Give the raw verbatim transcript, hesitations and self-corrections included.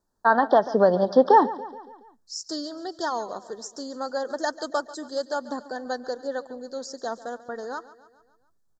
खाना कैसी बनी है, ठीक है। स्टीम में क्या होगा फिर? स्टीम अगर मतलब अब तो पक चुकी है तो अब ढक्कन बंद करके रखूंगी तो उससे क्या फर्क पड़ेगा?